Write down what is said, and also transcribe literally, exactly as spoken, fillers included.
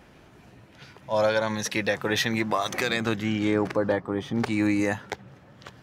और अगर हम इसकी डेकोरेशन की बात करें तो जी ये ऊपर डेकोरेशन की हुई है,